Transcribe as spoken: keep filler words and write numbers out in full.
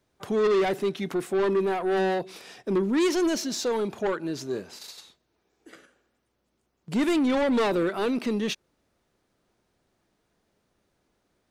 poorly I think you performed in that role. And the reason this is so important is this. Giving your mother unconditional